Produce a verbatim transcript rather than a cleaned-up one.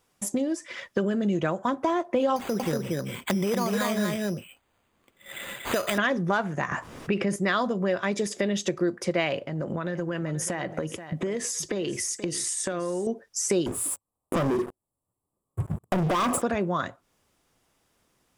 news, the women who don't want that, they also hear me, hear me and they don't, and they hire, don't hire me. So, and I love that because now the women, I just finished a group today and one of the women said, like, this space is so safe for me. And that's what I want.